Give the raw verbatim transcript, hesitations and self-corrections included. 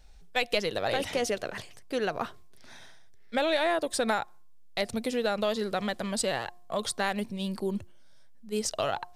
Kaikkea siltä väliltä. Kaikkea siltä väliltä, kyllä vaan. Meillä oli ajatuksena, että me kysytään toisiltamme tämmöisiä, onko tää nyt niin kuin this or